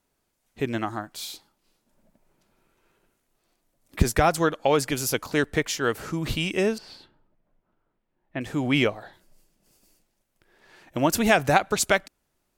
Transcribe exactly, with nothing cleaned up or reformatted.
hidden in our hearts. Because God's word always gives us a clear picture of who he is and who we are. And once we have that perspective,